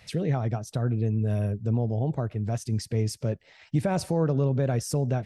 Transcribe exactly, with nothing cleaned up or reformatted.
It's really how I got started in the, the mobile home park investing space. But you fast forward a little bit, I sold that